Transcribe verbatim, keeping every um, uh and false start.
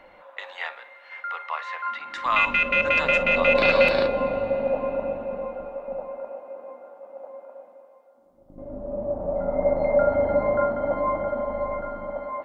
in Yemen, but by seventeen twelve, the Dutch replied to conquer.